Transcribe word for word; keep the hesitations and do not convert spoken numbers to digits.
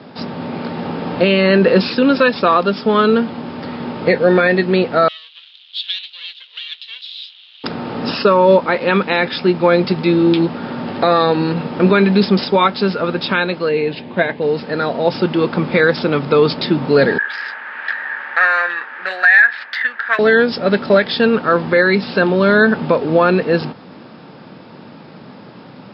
And as soon as I saw this one, it reminded me of Atlantis. So I am actually going to do, um, I'm going to do some swatches of the China Glaze crackles, and I'll also do a comparison of those two glitters. Um, the last two colors of the collection are very similar, but one is